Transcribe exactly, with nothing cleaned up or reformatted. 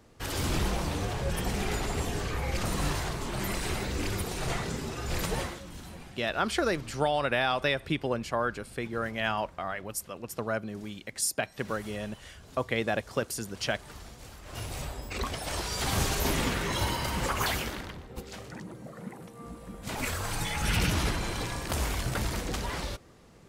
Yet. I'm sure they've drawn it out. They have people in charge of figuring out, all right, what's the what's the revenue we expect to bring in? Okay, that eclipses the check.